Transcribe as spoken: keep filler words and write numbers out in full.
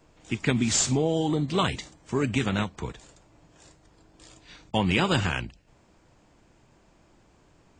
It can be small and light for a given output. On the other hand,